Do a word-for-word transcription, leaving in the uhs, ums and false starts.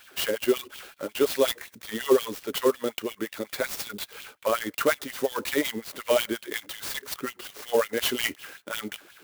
schedule. And just like the Euros, the tournament will be contested by twenty-four teams divided into six groups of four initially, and